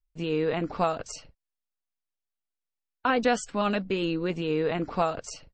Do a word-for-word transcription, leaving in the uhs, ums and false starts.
you and quote. I just wanna be with you and quote.